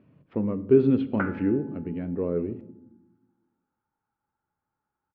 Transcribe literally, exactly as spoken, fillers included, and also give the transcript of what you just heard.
From a business point of view, I began Royal V.